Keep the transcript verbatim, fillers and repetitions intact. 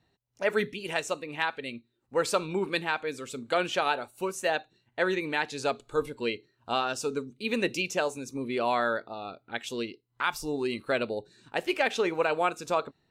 every beat has something happening where some movement happens or some gunshot, a footstep, everything matches up perfectly. Uh, so the even the details in this movie are uh, actually absolutely incredible. I think actually what I wanted to talk about